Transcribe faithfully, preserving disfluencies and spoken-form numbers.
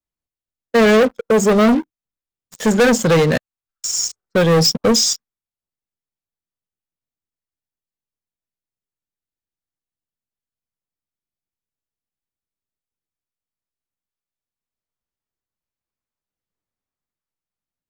Evet, o zaman sizden sıra yine soruyorsunuz.